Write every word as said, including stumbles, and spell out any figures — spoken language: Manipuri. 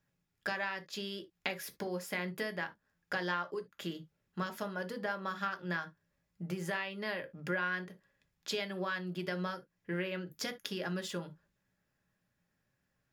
ꯀꯔꯥꯆꯤ ꯑꯦꯛꯁꯄꯣ ꯁꯦꯟꯇꯔꯗ ꯀꯂꯥ ꯎꯠꯈꯤ, ꯃꯐꯝ ꯑꯗꯨꯗ ꯃꯍꯥꯛꯅ ꯗꯤꯖꯥꯏꯅꯔ ꯕ꯭ꯔꯥꯟꯗ ꯆꯦꯟꯋꯥꯟꯒꯤꯗꯃꯛ ꯔꯦꯝꯞ ꯆꯠꯈꯤ ꯑꯃꯁꯨꯡ